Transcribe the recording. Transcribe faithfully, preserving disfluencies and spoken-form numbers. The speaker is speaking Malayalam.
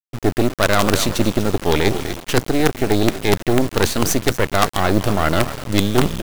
ത്തിൽ പരാമർശിച്ചിരിക്കുന്നത് പോലെ ക്ഷത്രിയർക്കിടയിൽ ഏറ്റവും പ്രശംസിക്കപ്പെട്ട ആയുധമാണ് വില്ലും